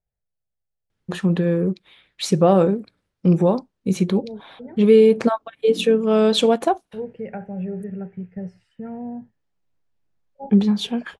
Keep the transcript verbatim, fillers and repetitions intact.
fonction de, je sais pas, euh, on voit et c'est tout. Ok, Je vais te l'envoyer sur, euh, sur WhatsApp, ok, attends, je vais ouvrir l'application. bien sûr.